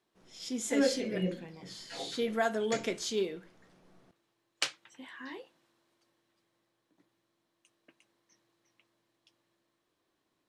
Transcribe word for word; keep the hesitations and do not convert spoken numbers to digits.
She says she would, she'd rather look at you. Say hi.